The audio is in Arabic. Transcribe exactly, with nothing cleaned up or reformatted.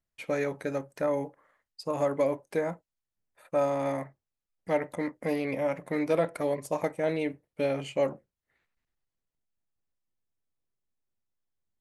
شوية وكده وبتاع، وسهر بقى وبتاع. ف أركم يعني أركمند لك أو أنصحك يعني بشرم.